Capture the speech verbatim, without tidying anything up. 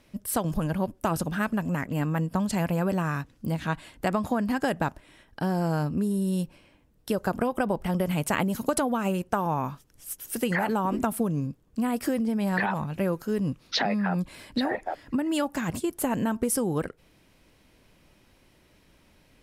ส่งผลกระทบต่อสุขภาพหนักๆเนี่ยมันต้องใช้ระยะเวลานะคะแต่บางคนถ้าเกิดแบบเอ่อมีเกี่ยวกับโรคระบบทางเดินหายใจอันนี้เขาก็จะไวต่อสิ่งแวดล้อมต่อฝุ่นง่ายขึ้นใช่ไหมคะคุณหมอเร็วขึ้นใช่ครับแล้วมันมีโอกาสที่จะนำไปสู่